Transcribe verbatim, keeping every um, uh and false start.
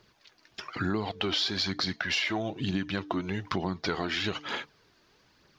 Lors de ses exécutions, il est bien connu pour interagir